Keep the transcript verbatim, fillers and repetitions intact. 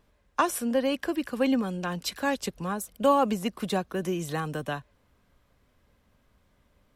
Aslında Reykjavik Havalimanı'ndan çıkar çıkmaz doğa bizi kucakladı İzlanda'da.